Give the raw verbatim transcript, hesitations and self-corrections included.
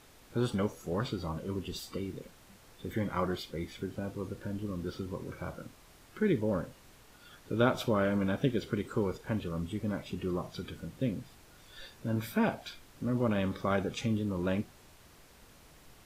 there's just no forces on it, it would just stay there. So if you're in outer space, for example, of the pendulum, this is what would happen. Pretty boring. So that's why, I mean, I think it's pretty cool with pendulums. You can actually do lots of different things. And in fact, remember when I implied that changing the length